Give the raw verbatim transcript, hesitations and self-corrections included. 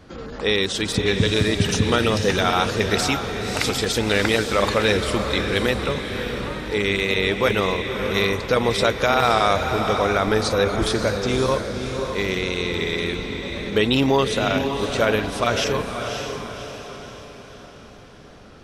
Eh, soy secretario de Derechos Humanos de la A G T S I P, Asociación Gremial de Trabajadores del Subte y Premetro. Eh, bueno, eh, estamos acá junto con la mesa de juicio y castigo. Eh, venimos a escuchar el fallo